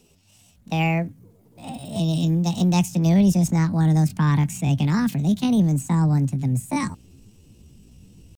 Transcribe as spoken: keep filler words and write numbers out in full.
They're in, in, indexed annuity is just not one of those products they can offer. They can't even sell one to themselves.